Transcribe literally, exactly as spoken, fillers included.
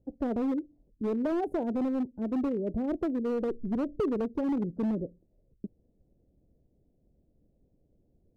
കടയിൽ എല്ലാ സാധനവും അതിന്റെ യഥാർത്ഥ വിലയുടെ ഇരട്ടി വിലയ്ക്കാണ് വിൽക്കുന്നത്.